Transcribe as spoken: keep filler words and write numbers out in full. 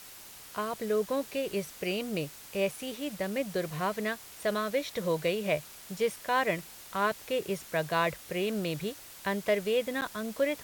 आप लोगों के इस प्रेम में, ऐसी ही दमित दुर्भावना, समाविष्ट हो गई है, जिस कारण, आपके इस प्रगाढ़ प्रेम में भी, अन्तर्वेदना अंकुरित